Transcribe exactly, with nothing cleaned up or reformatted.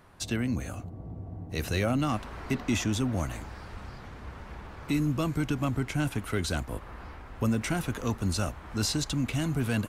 steering wheel. If they are not, it issues a warning. In bumper-to-bumper traffic, for example, when the traffic opens up, the system can prevent